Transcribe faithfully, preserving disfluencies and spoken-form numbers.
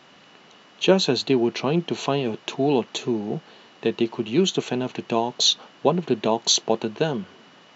Just as they were trying to find a tool or two that they could use to fend off the dogs, one of the dogs spotted them.